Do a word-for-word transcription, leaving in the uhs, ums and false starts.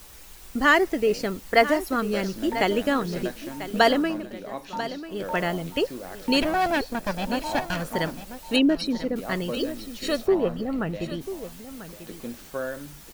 భారతదేశం ప్రజాస్వామ్యానికి తల్లిగా ఉన్నది. బలమైన బలం ఏర్పడాలంటే నిర్మాణాత్మక విమర్శ అవసరం. విమర్శించడం అనేది శుద్ధ యజ్ఞం వంటిది.